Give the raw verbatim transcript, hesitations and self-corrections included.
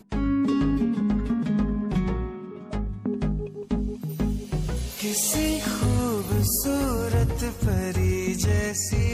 किसी खूबसूरत परी जैसी